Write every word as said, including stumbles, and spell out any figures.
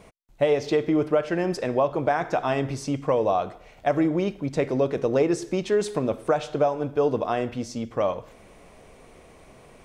Hey, it's J P with Retronyms, and welcome back to I M P C Prologue. Every week we take a look at the latest features from the fresh development build of I M P C Pro.